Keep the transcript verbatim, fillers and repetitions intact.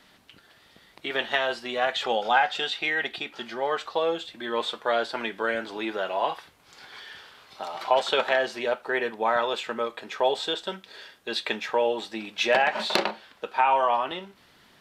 Even has the actual latches here to keep the drawers closed. You'd be real surprised how many brands leave that off. Uh, also has the upgraded wireless remote control system. This controls the jacks, the power on in,